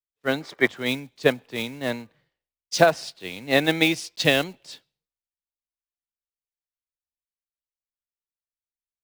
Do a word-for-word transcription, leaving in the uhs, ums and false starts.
difference between tempting and testing. Enemies tempt.